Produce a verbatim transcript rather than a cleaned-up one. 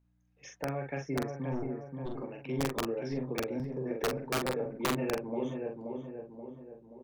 Estaba casi desnudo, y con aquella coloración caliente de tener cuidado, bien era hermoso.